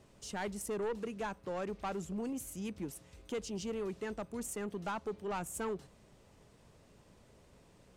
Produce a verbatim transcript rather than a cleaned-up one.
deixar de ser obrigatório para os municípios que atingirem oitenta por cento da população